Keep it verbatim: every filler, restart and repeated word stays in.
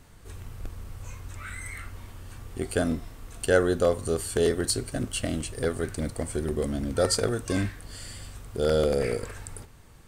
You can get rid of the favorites, you can change everything with configurable menu. That's everything. The